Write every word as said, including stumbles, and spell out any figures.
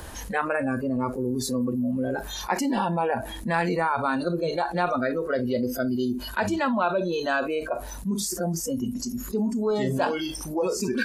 n'amala n'agenda n'akola oluusi n'omulimu omulala ate n'amala n'alira abaana n'abanga alina okulabirira ne famire ye ate nammwe abali eno abeeka mutusikamu ssente mpitirifu temutuweeza